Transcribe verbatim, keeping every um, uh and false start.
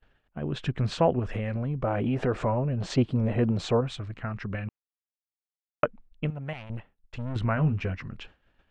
I was to consult with Hanley by etherphone in seeking the hidden source of the contraband, but in the main to use my own judgment.